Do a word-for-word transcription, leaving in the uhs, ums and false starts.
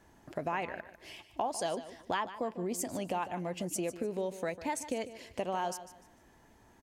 provider. Also, LabCorp recently got emergency approval for a test kit that allows